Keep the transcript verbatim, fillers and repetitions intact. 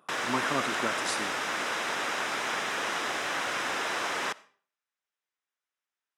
My heart is glad to see.